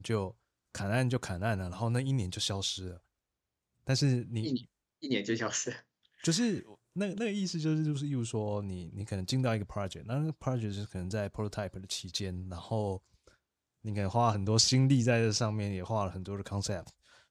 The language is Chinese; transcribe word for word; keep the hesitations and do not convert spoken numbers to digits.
就砍案就砍案了，然后那一年就消失了。但是你一年一年就消失了，就是那那个意思就是就是，例如说你你可能进到一个 project， 那那个 project 是可能在 prototype 的期间，然后你可能花很多心力在这上面，也花了很多的 concept，